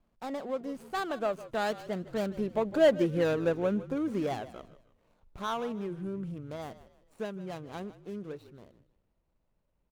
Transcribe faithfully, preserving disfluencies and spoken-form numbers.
And it will do some of those starched and prim people good to hear a little enthusiasm. Polly knew whom he meant, some young un- Englishman.